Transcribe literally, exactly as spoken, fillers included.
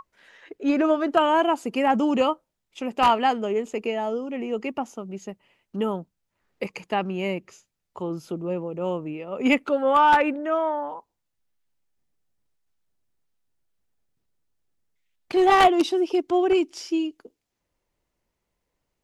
Y en un momento agarra, se queda duro. Yo le estaba hablando y él se queda duro. Y le digo, ¿qué pasó? Me dice, no, es que está mi ex con su nuevo novio. Y es como, ¡ay, no! Claro, y yo dije, pobre chico.